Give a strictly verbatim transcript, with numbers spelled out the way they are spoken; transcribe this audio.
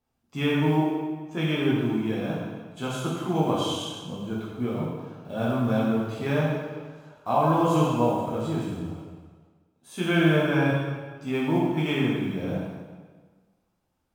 디에고 페게르두의 Just the Two of Us 먼저 듣고요. 애덤 램버트의 Our Laws of Love까지 이어집니다. 시릴리안의 디에고 페게르두의